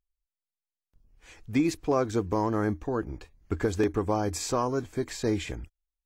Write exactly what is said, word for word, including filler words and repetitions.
These plugs of bone are important because they provide solid fixation.